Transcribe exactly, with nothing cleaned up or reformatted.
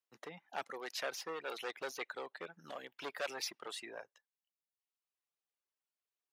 Aprovecharse de las reglas de Crocker no implica reciprocidad.